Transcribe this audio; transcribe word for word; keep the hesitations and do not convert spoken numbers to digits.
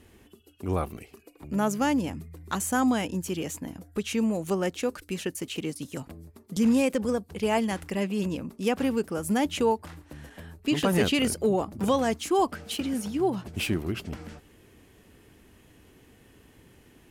главный. Название, а самое интересное, почему «волочок» пишется через «ё». Для меня это было реально откровением. Я привыкла «значок» пишется ну, через «о», да. «волочок» через «ё». Еще и вышний.